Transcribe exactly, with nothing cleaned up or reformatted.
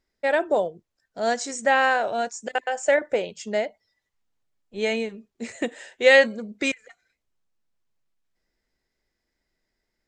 era bom. Antes da, antes da serpente, né? E aí, e aí